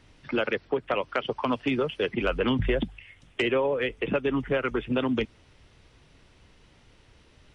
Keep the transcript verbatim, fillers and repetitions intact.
la respuesta a los casos conocidos, es decir, las denuncias, pero eh, esas denuncias representan un